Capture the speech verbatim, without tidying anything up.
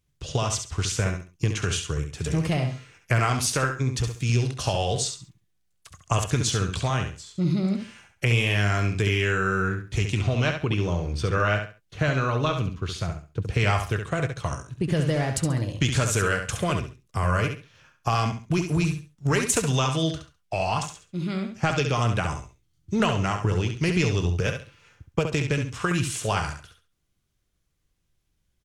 plus percent interest rate today. Okay. And I'm starting to field calls of concerned clients. Mm-hmm. And they're taking home equity loans that are at ten or eleven percent to pay off their credit card. Because they're at twenty. Because they're at twenty. All right. Um, we, we rates have leveled off. Mm-hmm. Have they gone down? No, not really. Maybe a little bit, but they've been pretty flat.